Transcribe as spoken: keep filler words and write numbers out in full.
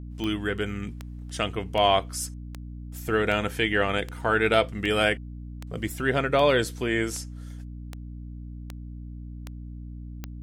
blue ribbon chunk of box, throw down a figure on it, card it up, and be like, "That'd be three hundred dollars, please."